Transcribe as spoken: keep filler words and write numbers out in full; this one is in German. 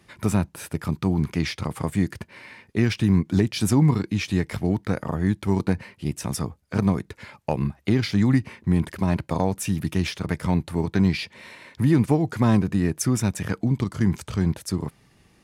Das hat der Kanton gestern verfügt. Erst im letzten Sommer ist die Quote erhöht worden, jetzt also erneut. Am ersten Juli müssen die Gemeinden bereit sein, wie gestern bekannt worden ist. Wie und wo Gemeinden die zusätzlichen Unterkünfte können zur